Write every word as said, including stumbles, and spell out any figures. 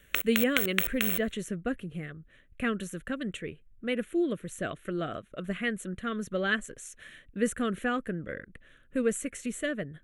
The young and pretty Duchess of Buckingham, Countess of Coventry, made a fool of herself for love of the handsome Thomas Bellasis, Viscount Falconberg, who was sixty-seven,